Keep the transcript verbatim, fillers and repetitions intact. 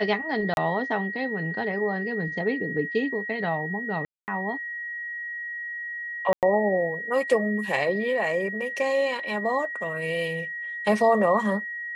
gắn lên đồ á, xong cái mình có để quên cái mình sẽ biết được vị trí của cái đồ món đồ đâu á. Ồ, nói chung hệ với lại mấy cái AirPods rồi iPhone nữa hả?